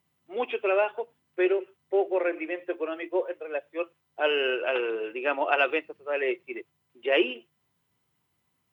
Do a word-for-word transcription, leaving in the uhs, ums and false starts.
mucho trabajo, pero poco rendimiento económico en relación al, al digamos, a las ventas totales de Chile. Y ahí